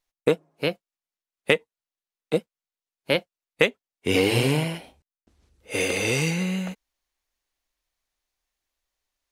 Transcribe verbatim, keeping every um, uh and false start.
えええええええええ